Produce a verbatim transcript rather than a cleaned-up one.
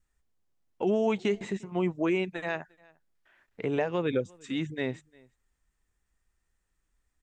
Uy, esa es muy buena. El lago de los cisnes.